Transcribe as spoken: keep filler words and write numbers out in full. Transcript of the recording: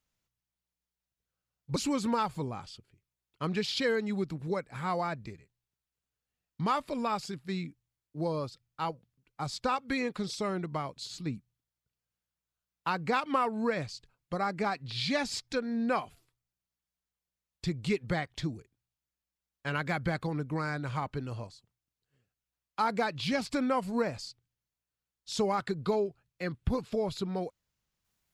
This was my philosophy. I'm just sharing you with what how I did it. My philosophy was I I stopped being concerned about sleep. I got my rest, but I got just enough to get back to it. And I got back on the grind to hop in the hustle. I got just enough rest so I could go and put forth some more